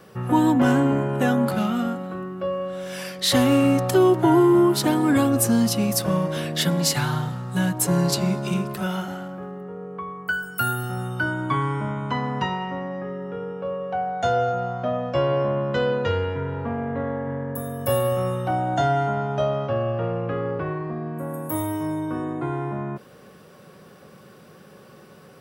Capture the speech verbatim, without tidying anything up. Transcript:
我们两个谁都不想让自己错，剩下了自己一个。